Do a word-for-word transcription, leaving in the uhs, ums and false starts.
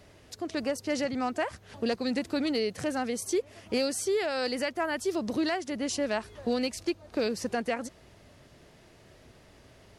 Contre le gaspillage alimentaire, où la communauté de communes est très investie, et aussi euh, les alternatives au brûlage des déchets verts, où on explique que c'est interdit.